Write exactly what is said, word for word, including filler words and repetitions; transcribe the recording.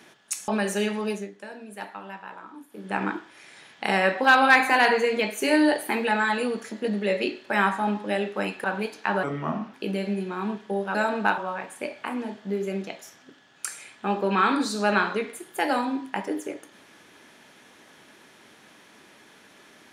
Pour mesurer vos résultats, mis à part la balance, évidemment. Euh, pour avoir accès à la deuxième capsule, simplement aller au w w w point enforme pour elle point com abonnement et devenez membre pour avoir accès à notre deuxième capsule. Donc, aux membres, je vous vois dans deux petites secondes. À tout de suite.